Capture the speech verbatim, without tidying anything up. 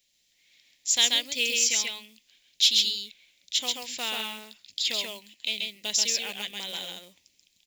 Simon Tae-seong, Chi, Chong Fa Keong, and Bashir Ahmad Malal.